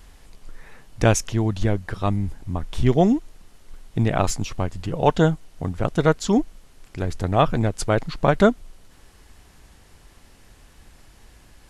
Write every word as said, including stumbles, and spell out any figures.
Das Geodiagramm Markierung. In der ersten Spalte die Orte und Werte dazu. Gleich danach in der zweiten Spalte